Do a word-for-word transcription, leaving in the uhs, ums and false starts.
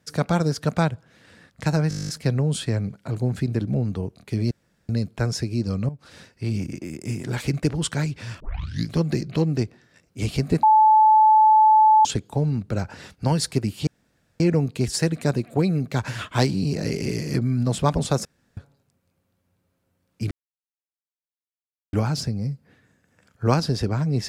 escapar, de escapar. Cada vez que anuncian algún fin del mundo, que viene tan seguido, ¿no? Y, y la gente busca, ay, ¿dónde, dónde? Y hay gente que se compra. No, es que dijeron que cerca de Cuenca, ahí eh, nos vamos a hacer. Y lo hacen, ¿eh? Lo hacen, se van y se